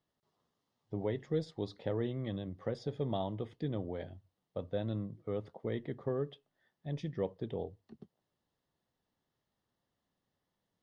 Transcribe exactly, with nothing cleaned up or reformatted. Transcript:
The waitress was carrying an impressive amount of dinnerware, but then an earthquake occurred and she dropped it all.